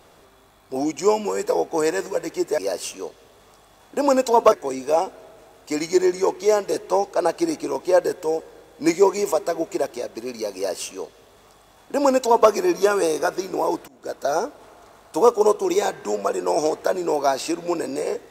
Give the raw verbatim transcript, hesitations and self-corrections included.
Muhunjia umwe witagwo Kuherethu andikite acio rimwe ni twamba koiga kirigiririo kia ndeto kana kirikiro kia ndeto nigio gibata gukira kiambiriria giacio rimwe ni twambagiriria wega thiini wa utungata tugakorwo turi andu mari no hotani no gaciru munene